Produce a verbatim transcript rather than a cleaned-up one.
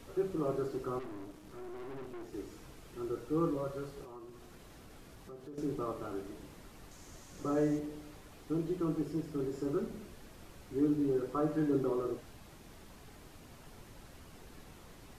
fifth largest economy on a nominal basis and the third largest on purchasing power parity. By twenty twenty-six twenty-seven, we will be a five trillion dollars